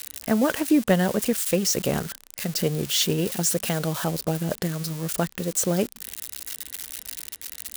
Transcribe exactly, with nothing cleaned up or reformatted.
"And what have you been at with your face again?" continued she, as the candle held by that damsel reflected its light.